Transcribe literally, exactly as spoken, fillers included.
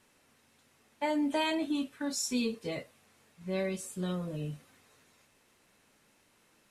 And then he perceived it, very slowly.